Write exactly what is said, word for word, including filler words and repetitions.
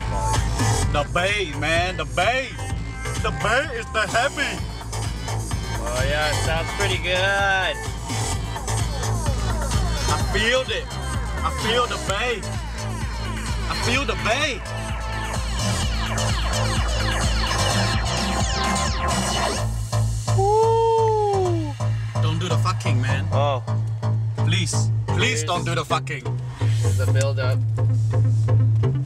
The bait, man, the bait. The bait is the heavy. Oh yeah, it sounds pretty good. I feel it. I feel the bait. I feel the bait. Woo. Don't do the fucking, man. Oh. Please, please don't do the fucking. There's a build up.